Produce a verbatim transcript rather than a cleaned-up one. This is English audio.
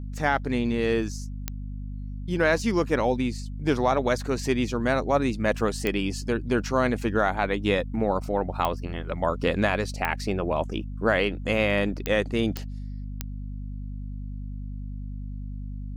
what's happening is, you know, as you look at all these, there's a lot of West Coast cities or a lot of these metro cities, they're they're trying to figure out how to get more affordable housing into the market, and that is taxing the wealthy, right? And I think